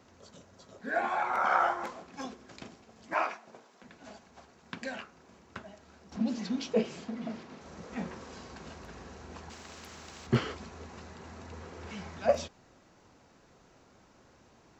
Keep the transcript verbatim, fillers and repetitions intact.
Muss ich nicht wechseln. Gleich.